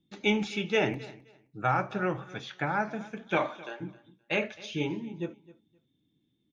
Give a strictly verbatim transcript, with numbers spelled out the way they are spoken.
It ynsidint waard troch ferskate fertochten ek tsjin de polysje.